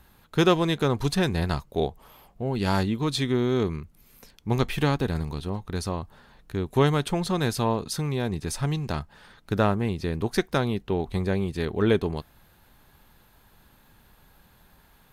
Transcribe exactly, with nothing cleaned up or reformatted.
그러다 보니까는 부채는 내놨고, 어, 야, 이거 지금 뭔가 필요하다라는 거죠. 그래서 그 구월 말 총선에서 승리한 이제 삼 인당, 그 다음에 이제 녹색당이 또 굉장히 이제 원래도 뭐